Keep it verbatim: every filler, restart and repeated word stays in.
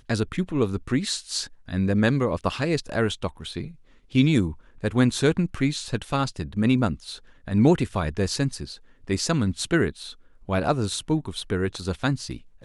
As a pupil of the priests and a member of the highest aristocracy, he knew that when certain priests had fasted many months and mortified their senses, they summoned spirits, while others spoke of spirits as a fancy,